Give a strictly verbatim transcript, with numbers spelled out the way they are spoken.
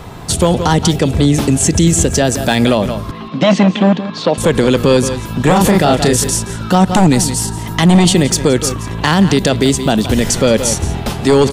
from I T companies in cities such as Bangalore. These include software developers, graphic artists, cartoonists, animation experts, and database management experts. They also